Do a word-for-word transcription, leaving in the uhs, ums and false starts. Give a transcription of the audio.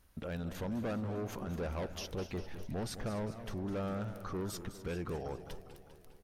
und einen Fernbahnhof an der Hauptstrecke Moskau–Tula–Kursk–Belgorod.